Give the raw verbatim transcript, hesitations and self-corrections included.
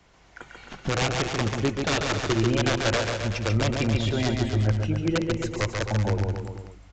Durante il conflitto la flotta di Nero operò principalmente in missioni antisommergibile e di scorta convogli.